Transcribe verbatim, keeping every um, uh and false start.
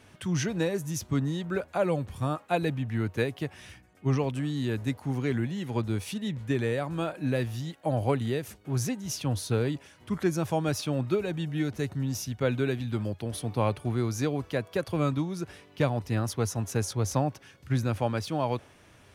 Tout jeunesse disponible à l'emprunt à la bibliothèque. Aujourd'hui, découvrez le livre de Philippe Delerme, La vie en relief, aux éditions Seuil. Toutes les informations de la bibliothèque municipale de la ville de Menton sont à retrouver au zéro quatre quatre-vingt-douze quarante et un soixante-seize soixante. Plus d'informations à retrouver